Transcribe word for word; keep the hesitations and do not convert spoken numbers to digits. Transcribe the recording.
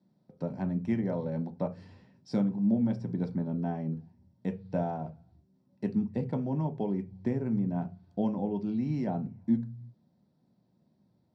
hänen kirjalleen, mutta se on niin kuin, mun mielestä se pitäisi mennä näin, että, että ehkä monopoli-terminä on ollut liian y-